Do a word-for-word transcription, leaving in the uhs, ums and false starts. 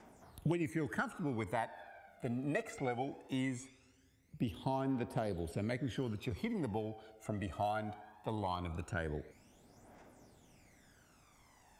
When you feel comfortable with that, the next level is behind the table. So making sure that you're hitting the ball from behind the line of the table.